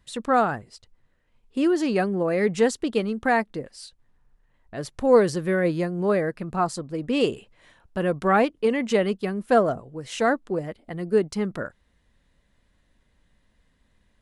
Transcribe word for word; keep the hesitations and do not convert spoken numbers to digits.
surprised. He was a young lawyer just beginning practice. As poor as a very young lawyer can possibly be, but a bright, energetic young fellow with sharp wit and a good temper.